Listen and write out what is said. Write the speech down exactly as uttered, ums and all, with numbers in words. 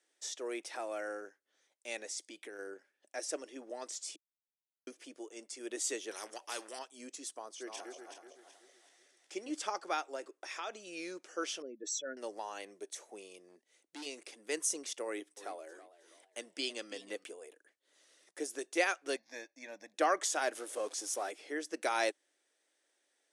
storyteller and a speaker, as someone who wants to move people into a decision. I want I want you to sponsor a child. Can you talk about, like, how do you personally discern the line between being a convincing storyteller and being a manipulator? Because the, da- the the you know the dark side for folks is like, here's the guy